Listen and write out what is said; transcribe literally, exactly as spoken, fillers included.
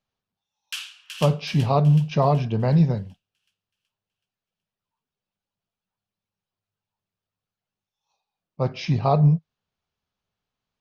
But she hadn't charged him anything. But she hadn't